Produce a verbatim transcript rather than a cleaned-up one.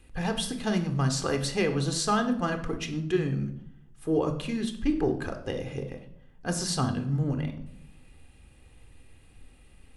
Perhaps the cutting of my slave's hair was a sign of my approaching doom, for accused people cut their hair as a sign of mourning.